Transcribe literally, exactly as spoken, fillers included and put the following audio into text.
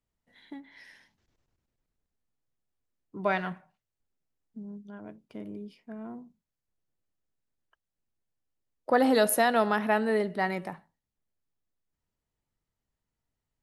Bueno, mm, a ver qué elija. ¿Cuál es el océano más grande del planeta?